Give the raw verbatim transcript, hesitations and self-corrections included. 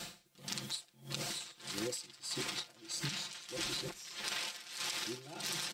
Das interessiert mich alles nicht. Ich wollte jetzt die Laden